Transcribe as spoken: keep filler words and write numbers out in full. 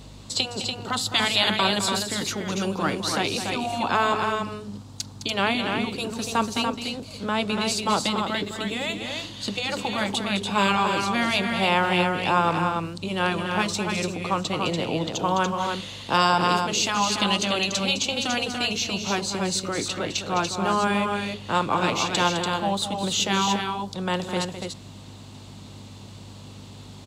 prosperity and abundance for spiritual women group. So if you're, um, you know, looking for something, maybe this might be the group for you. It's a beautiful group to be a part of. It's very empowering. Um, you know, we're posting beautiful content in there all the time. Um, if Michelle's going to do any teachings or anything, she'll post in this group to let you guys know. Um, I've actually done a course with Michelle, a manifest.